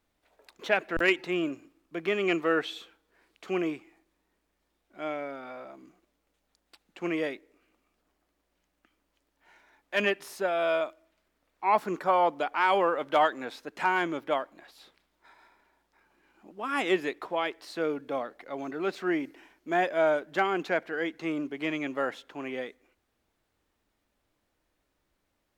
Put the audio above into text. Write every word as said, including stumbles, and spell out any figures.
chapter eighteen, beginning in verse twenty, um, twenty-eight. And it's uh, often called the hour of darkness, the time of darkness. Why is it quite so dark, I wonder? Let's read uh, John chapter eighteen, beginning in verse twenty-eight.